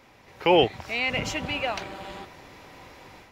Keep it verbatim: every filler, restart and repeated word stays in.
Cool. And it should be going.